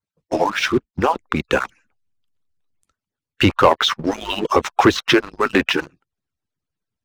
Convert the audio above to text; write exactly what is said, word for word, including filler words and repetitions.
or should not be done. Peacock's rule of Christian religion.